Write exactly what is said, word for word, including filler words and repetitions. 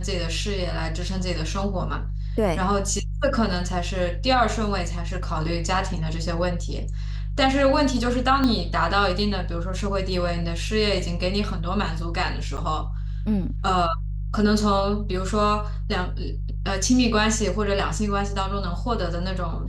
自己的事业来支撑自己的生活嘛。然对，后其次可能才是第二顺位，才是考虑家庭的这些问题。但是问题就是，当你达到一定的，比如说社会地位，你的事业已经给你很多满足感的时候，嗯呃，可能从比如说两呃亲密关系或者两性关系当中能获得的那种